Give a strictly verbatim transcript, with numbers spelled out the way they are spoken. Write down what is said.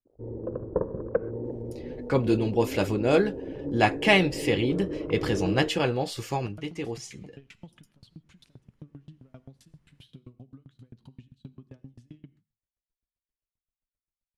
Comme de nombreux flavonols, la caemphéride est présente naturellement sous forme d'hétérocide.